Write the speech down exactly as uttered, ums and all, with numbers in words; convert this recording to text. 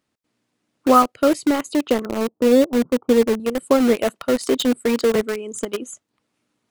While Postmaster General, Brewer instituted a uniform rate of postage and free delivery in cities.